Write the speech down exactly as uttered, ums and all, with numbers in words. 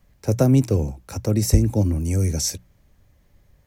畳と蚊取り線香の匂いがする。